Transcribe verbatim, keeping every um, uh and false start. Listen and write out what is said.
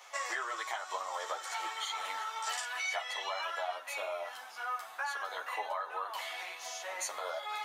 we were really kind of blown away by the Tape Machine. Got to learn about uh, some of their cool artwork and some of the